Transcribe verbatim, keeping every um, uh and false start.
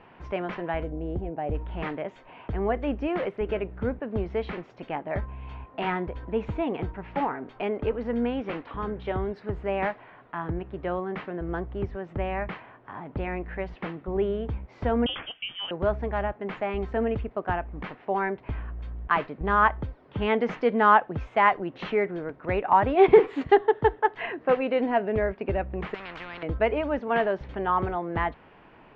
Stamos invited me, he invited Candace, and what they do is they get a group of musicians together and they sing and perform, and it was amazing. Tom Jones was there, uh, Mickey Dolenz from the Monkees was there, uh, Darren Criss from Glee, so many people. Wilson got up and sang, so many people got up and performed. I did not, Candace did not, we sat, we cheered, we were a great audience, but we didn't have the nerve to get up and sing and join in. But it was one of those phenomenal magic